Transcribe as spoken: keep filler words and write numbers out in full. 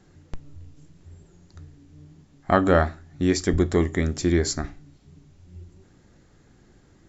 ага если бы только интересно